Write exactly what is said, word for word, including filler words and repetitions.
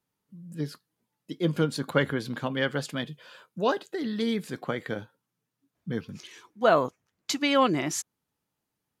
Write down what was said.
this, the influence of Quakerism can't be overestimated. Why did they leave the Quaker movement? Well, to be honest,